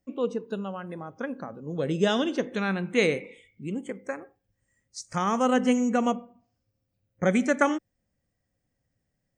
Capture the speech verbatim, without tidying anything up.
తో చెప్తున్న వాడిని మాత్రం కాదు, నువ్వు అడిగావని చెప్తున్నానంతే. విను చెప్తాను. స్థావర జంగమ ప్రవితతం